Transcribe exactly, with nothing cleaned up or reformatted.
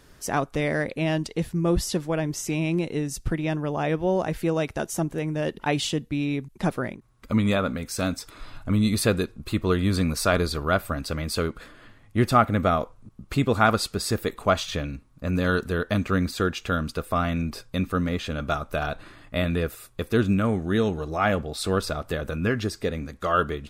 out there. And if most of what I'm seeing is pretty unreliable, I feel like that's something that I should be covering. I mean, yeah, that makes sense. I mean, you said that people are using the site as a reference. I mean, so you're talking about people have a specific question and they're they're entering search terms to find information about that. And if if there's no real reliable source out there, then they're just getting the garbage.